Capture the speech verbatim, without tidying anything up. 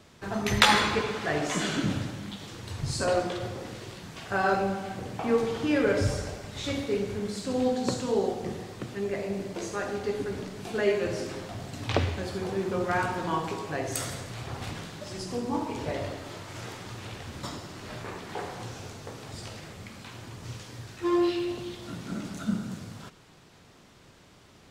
And the marketplace. So um, you'll hear us shifting from stall to stall and getting slightly different flavours as we move around the marketplace. This is called Market Gate.